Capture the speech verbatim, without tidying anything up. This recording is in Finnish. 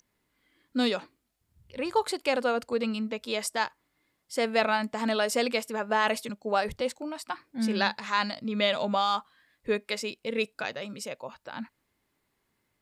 No joo. Rikokset kertoivat kuitenkin tekijästä sen verran, että hänellä oli selkeästi vähän vääristynyt kuva yhteiskunnasta, mm. sillä hän nimenomaan hyökkäsi rikkaita ihmisiä kohtaan.